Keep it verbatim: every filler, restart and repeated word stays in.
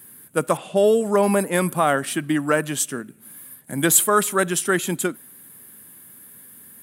that the whole Roman Empire should be registered. And this first registration took